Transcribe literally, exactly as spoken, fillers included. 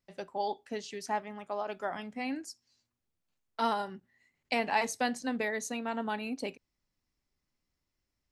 difficult because she was having like a lot of growing pains. Um, and I spent an embarrassing amount of money taking